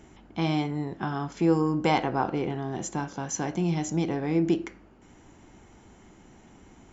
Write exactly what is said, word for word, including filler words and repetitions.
and uh, feel bad about it and all that stuff lah so I think it has made a very big